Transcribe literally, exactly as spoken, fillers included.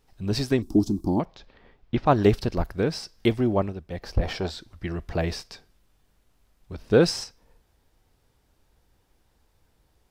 And this is the important part. If I left it like this, every one of the backslashes would be replaced with this.